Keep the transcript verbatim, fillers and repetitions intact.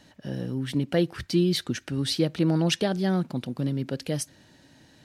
euh, où je n'ai pas écouté ce que je peux aussi appeler mon ange gardien quand on connaît mes podcasts.